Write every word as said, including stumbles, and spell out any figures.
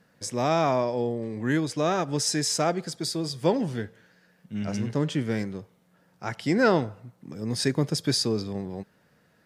lá, ou um Reels lá, você sabe que as pessoas vão ver. Uhum. Elas não estão te vendo. Aqui não. Eu não sei quantas pessoas vão... vão...